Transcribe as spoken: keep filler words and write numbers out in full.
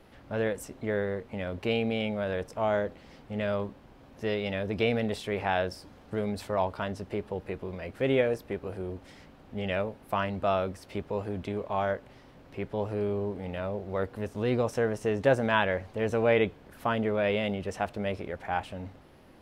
Whether it's your, you know, gaming, whether it's art, you know, the, you know, the game industry has rooms for all kinds of people, people who make videos, people who, you know, find bugs, people who do art, people who, you know, work with legal services. Doesn't matter. There's a way to find your way in. You just have to make it your passion.